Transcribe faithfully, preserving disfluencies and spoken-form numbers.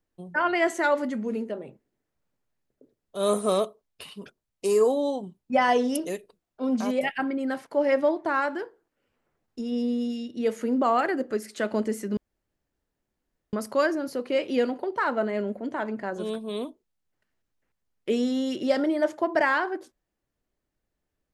Ela ia ser alvo de bullying também. Aham. Eu, E aí, eu. um Ah, dia, tá. a menina ficou revoltada e, e eu fui embora depois que tinha acontecido umas coisas, não sei o quê, e eu não contava, né? Eu não contava em casa. Eu ficava- Uhum. E, e a menina ficou brava que